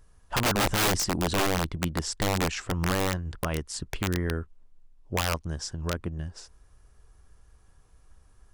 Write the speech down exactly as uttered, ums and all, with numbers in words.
Covered with ice, it was only to be distinguished from land by its superior wildness and ruggedness.